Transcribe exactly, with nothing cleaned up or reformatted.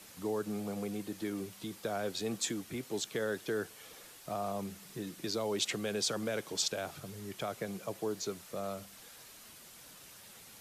Gordon, when we need to do deep dives into people's character, um, is, is always tremendous. Our medical staff, I mean, you're talking upwards of uh,